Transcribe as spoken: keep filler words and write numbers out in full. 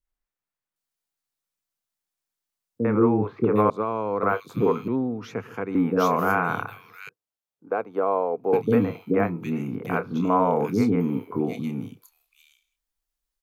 امروز که بازار رقص و جوش خریدار است، دریاب و بنه گنجی از مایه نیکویی.